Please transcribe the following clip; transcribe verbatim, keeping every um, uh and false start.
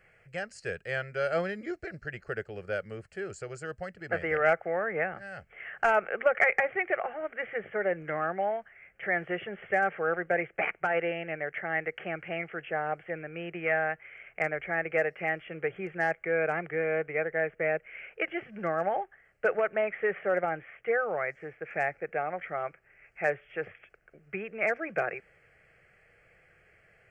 against it. And uh, oh, and you've been pretty critical of that move too. So was there a point to be made? Of the Iraq War, yeah. yeah. Um, look, I, I think that all of this is sort of normal transition stuff where everybody's backbiting and they're trying to campaign for jobs in the media and they're trying to get attention, but he's not good, I'm good, the other guy's bad. It's just normal. But what makes this sort of on steroids is the fact that Donald Trump has just beaten everybody.